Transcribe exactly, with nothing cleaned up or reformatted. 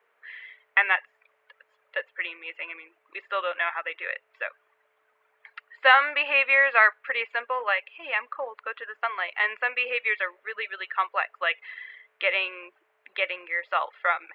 And that's, that's, that's pretty amazing. I mean, we still don't know how they do it, so. Some behaviors are pretty simple, like, hey, I'm cold, go to the sunlight. And some behaviors are really, really complex, like getting getting yourself from